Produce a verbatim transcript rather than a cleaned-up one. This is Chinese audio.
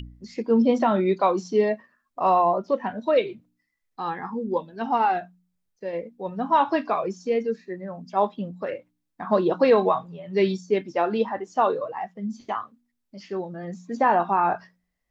是更偏向于搞一些呃座谈会啊、呃，然后我们的话，对我们的话会搞一些就是那种招聘会，然后也会有往年的一些比较厉害的校友来分享，但是我们私下的话，